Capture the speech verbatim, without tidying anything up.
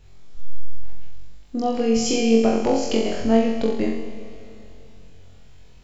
новые серии барбоскиных на ютубе